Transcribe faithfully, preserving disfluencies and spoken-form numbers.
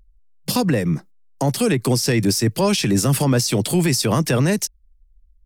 Problème. Entre les conseils de ses proches et les informations trouvées sur Internet,